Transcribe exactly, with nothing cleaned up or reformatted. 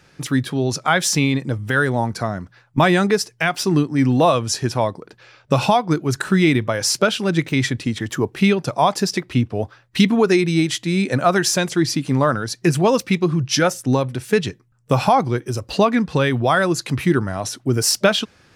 three tools I've seen in a very long time. My youngest absolutely loves his Hoglet. The Hoglet was created by a special education teacher to appeal to autistic people, people with A D H D, and other sensory-seeking learners, as well as people who just love to fidget. The Hoglet is a plug-and-play wireless computer mouse with a special